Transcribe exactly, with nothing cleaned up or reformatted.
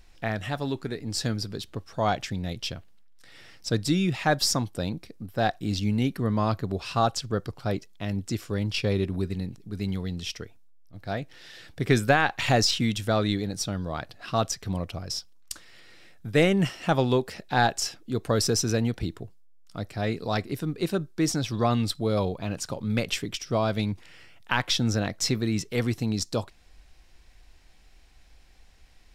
and have a look at it in terms of its proprietary nature. So do you have something that is unique, remarkable, hard to replicate, and differentiated within, within your industry? Okay, because that has huge value in its own right, hard to commoditize. Then have a look at your processes and your people. Okay, like if a, if a business runs well and it's got metrics driving actions and activities, everything is documented.